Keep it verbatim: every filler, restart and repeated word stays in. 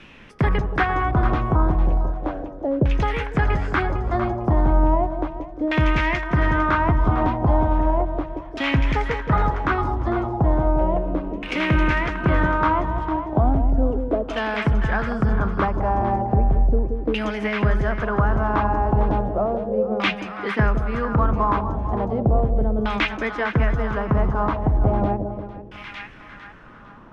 You only say what's up for the Wi-Fi, cause I'm supposed to be grown. Just how I feel, born a bone. And I did both, but I'm alone. Rich off catfish like Petco. Damn right.